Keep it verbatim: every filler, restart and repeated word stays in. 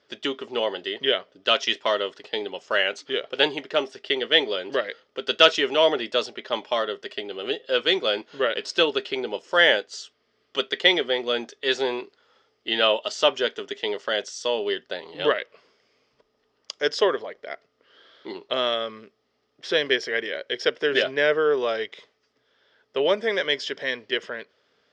the Duke of Normandy. Yeah. The duchy is part of the Kingdom of France. Yeah. But then he becomes the King of England. Right. But the Duchy of Normandy doesn't become part of the Kingdom of, of England. Right. It's still the Kingdom of France, but the King of England isn't, you know, a subject of the King of France. It's all a weird thing. You know? Right. It's sort of like that. Mm. Um, same basic idea, except there's yeah. never, like... The one thing that makes Japan different